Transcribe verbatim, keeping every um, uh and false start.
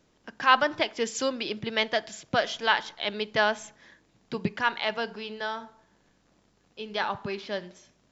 A carbon tax will soon be implemented to spur large emitters to become ever greener in their operations